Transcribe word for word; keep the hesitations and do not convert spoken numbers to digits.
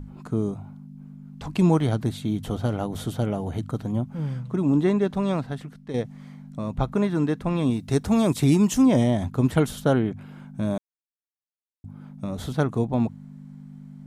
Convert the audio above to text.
그 토끼몰이 하듯이 조사를 하고 수사를 하고 했거든요. 음. 그리고 문재인 대통령은 사실 그때 어, 박근혜 전 대통령이 대통령 재임 중에 검찰 수사를 어, 어, 수사를 거부하면